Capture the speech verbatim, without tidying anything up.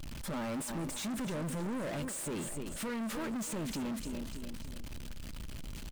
Compliance with Juvederm Volure X C for important safety.